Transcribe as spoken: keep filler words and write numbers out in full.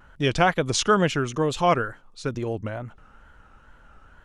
"The attack of the skirmishers grows hotter," said the old man.